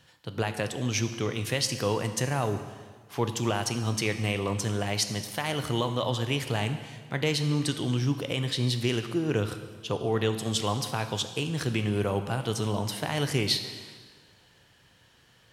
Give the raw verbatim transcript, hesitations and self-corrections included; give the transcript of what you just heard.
Dat blijkt uit onderzoek door Investico en Trouw. Voor de toelating hanteert Nederland een lijst met veilige landen als richtlijn, maar deze noemt het onderzoek enigszins willekeurig. Zo oordeelt ons land vaak als enige binnen Europa dat een land veilig is.